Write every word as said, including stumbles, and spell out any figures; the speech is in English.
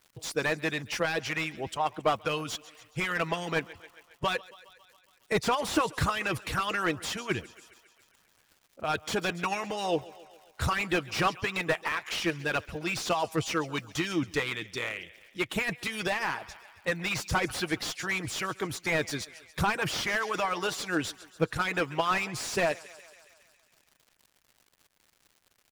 that ended in tragedy. We'll talk about those here in a moment. But it's also kind of counterintuitive uh, to the normal kind of jumping into action that a police officer would do day to day. You can't do that in these types of extreme circumstances. Kind of share with our listeners the kind of mindset